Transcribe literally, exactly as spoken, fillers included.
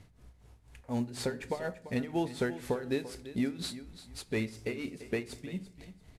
on the search bar, and you will search for this use space A space P,